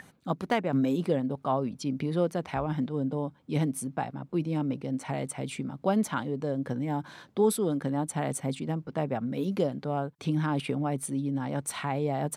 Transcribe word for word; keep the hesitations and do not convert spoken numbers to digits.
哦，不代表每一个人都高语境。比如说在台湾很多人都也很直白嘛，不一定要每个人猜来猜去嘛。官场有的人可能要，多数人可能要猜来猜去，但不代表每一个人都要听他的弦外之音啊，要猜呀、啊，要